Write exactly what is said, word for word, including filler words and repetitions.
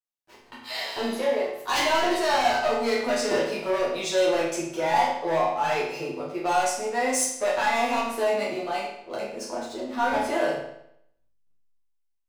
I'm serious. I know it's a, a weird question that people don't usually like to get. Well, I hate when people ask me this, but I have a feeling that you might like this question. How are you feeling?